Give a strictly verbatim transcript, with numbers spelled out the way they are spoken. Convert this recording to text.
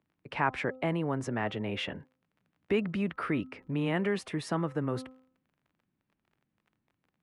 to capture anyone's imagination. Big Butte Creek meanders through some of the most